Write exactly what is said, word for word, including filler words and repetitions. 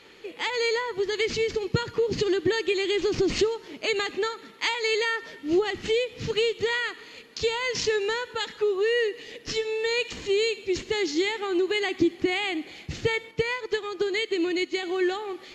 Elle est là, vous avez suivi son parcours sur le blog et les réseaux sociaux, et maintenant, elle est là. Voici Frida. Quel chemin parcouru du Mexique, puis stagiaire en Nouvelle-Aquitaine, cette terre de randonnée des Monédières Hollande,